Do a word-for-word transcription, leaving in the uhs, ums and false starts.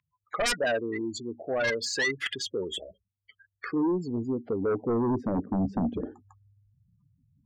Car batteries require safe disposal. Please visit the local recycling center.